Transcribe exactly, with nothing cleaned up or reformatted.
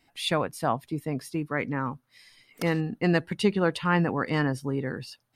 show itself, do you think, Steve, right now, in in the particular time that we're in as leaders?